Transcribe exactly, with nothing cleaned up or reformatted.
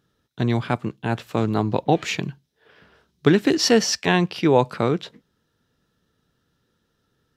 and you'll have an add phone number option. But if it says scan Q R code,